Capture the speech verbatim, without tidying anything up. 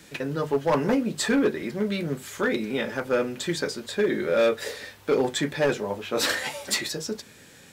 another one, maybe two of these, maybe even three. You know, have um, two sets of two, uh, but or two pairs rather, shall I say? Two sets of two.